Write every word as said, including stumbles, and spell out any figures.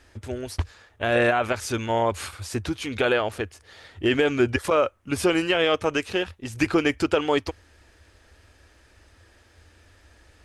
réponse, euh, inversement, pff, c'est toute une galère en fait. Et même euh, des fois, le surligneur est en train d'écrire, il se déconnecte totalement et tombe.